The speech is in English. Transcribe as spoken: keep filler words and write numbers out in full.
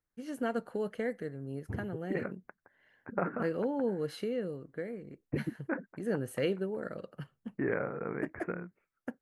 He's just not a cool character to me. It's kind of Yeah. lame. Like, oh, a shield, great. He's gonna save the world. Yeah, that makes sense.